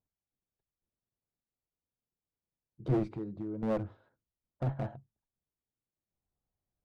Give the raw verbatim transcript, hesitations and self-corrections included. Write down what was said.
Que es que el Junior.